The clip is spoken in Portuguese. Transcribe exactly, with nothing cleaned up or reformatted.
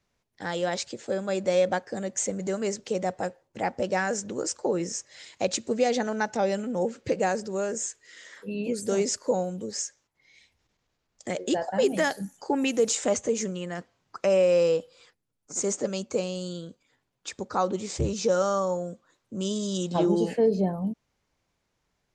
Aí eu acho que foi uma ideia bacana que você me deu mesmo, porque aí dá pra, pra pegar as duas coisas. É tipo viajar no Natal e Ano Novo, pegar as duas, os Isso, dois combos. É, e comida, exatamente. comida de festa junina? É, vocês também têm, tipo, caldo de feijão, Caldo de milho. feijão.